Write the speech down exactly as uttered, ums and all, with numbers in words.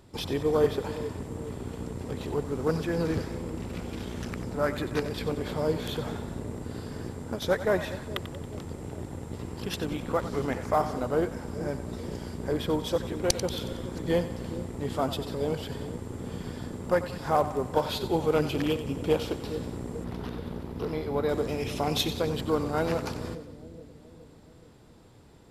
Stabilise it like it would with the wind generator. Drags it down to twenty-five, so that's it guys. Just a wee quick with me faffing about. Um, household circuit breakers, again, no fancy telemetry. Big, hard, robust, over-engineered and perfect. Don't need to worry about any fancy things going wrong with it.